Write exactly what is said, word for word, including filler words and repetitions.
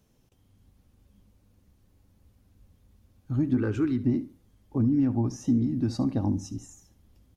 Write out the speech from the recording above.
Rue de la Jolie Baie au numéro six mille deux cent quarante-six